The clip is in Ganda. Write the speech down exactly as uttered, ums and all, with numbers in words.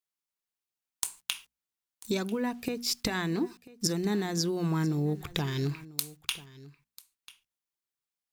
Yagula keeki ttaano zonna n'aziwa omwana ow'okutaano.